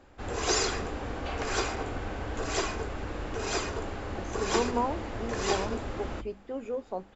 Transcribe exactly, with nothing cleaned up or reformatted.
À ce moment, Vivian poursuit toujours son